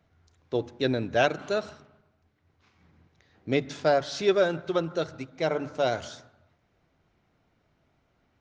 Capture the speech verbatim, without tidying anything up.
tot eenendertig, met vers sewe en twintig die kernvers.